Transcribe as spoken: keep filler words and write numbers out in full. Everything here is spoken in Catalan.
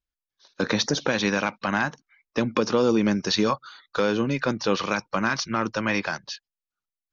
Aquesta espècie de ratpenat té un patró d'alimentació que és únic entre els ratpenats nord-americans.